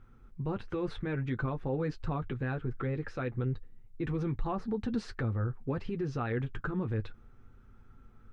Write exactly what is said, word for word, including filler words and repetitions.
But though Smerdyakov always talked of that with great excitement, it was impossible to discover what he desired to come of it.